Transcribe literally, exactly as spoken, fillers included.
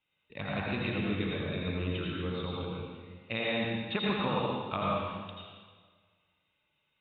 I think in a big event, in a major U S Open. And typical of